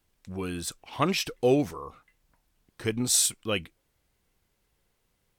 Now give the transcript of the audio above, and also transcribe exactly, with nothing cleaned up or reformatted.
was hunched over, couldn't, like,